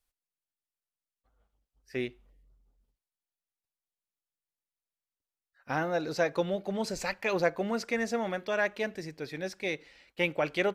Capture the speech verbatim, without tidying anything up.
Sí. Ándale, o sea, ¿cómo cómo se saca? O sea, ¿cómo es que en ese momento Araki ante situaciones que que en cualquier